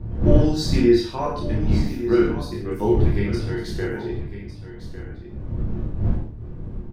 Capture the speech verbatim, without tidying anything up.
All Celia's heart beneath rose in revolt against her experiment.